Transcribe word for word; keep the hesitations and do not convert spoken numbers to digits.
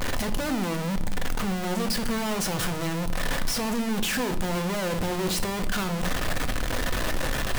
At that moment, whoever took her eyes off of them saw them retreat by a road by which they had come.